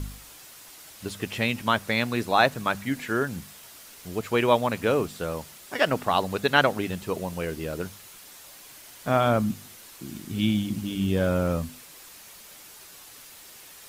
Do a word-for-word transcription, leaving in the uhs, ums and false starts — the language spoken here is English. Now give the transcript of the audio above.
this could change my family's life and my future, and which way do I want to go? So I got no problem with it, and I don't read into it one way or the other. Um, he he uh,